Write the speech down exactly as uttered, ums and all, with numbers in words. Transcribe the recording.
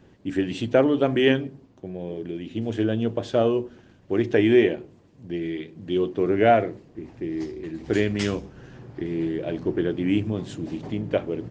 Y felicitarlo también, como lo dijimos el año pasado, por esta idea de, de otorgar este, el premio eh, al cooperativismo en sus distintas vertientes.